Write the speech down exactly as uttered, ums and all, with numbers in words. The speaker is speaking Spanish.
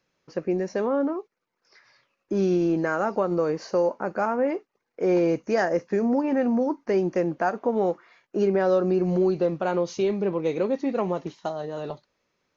ese fin de semana. Y nada, cuando eso acabe, eh, tía, estoy muy en el mood de intentar como irme a dormir muy temprano siempre, porque creo que estoy traumatizada ya de los...